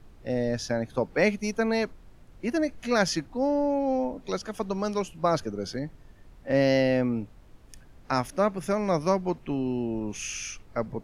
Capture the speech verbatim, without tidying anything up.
ε, σε ανοιχτό παίχτη. Ήτανε, ήτανε κλασικό, κλασικά fundamentals του μπάσκετ, ρε, εσύ. Ε, αυτά που θέλω να δω από τους, από